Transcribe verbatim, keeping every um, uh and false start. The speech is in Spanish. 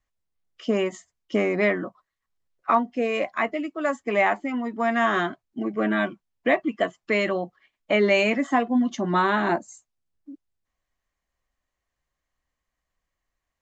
que, es, que verlo. Aunque hay películas que le hacen muy buena, muy buenas réplicas, pero el leer es algo mucho más.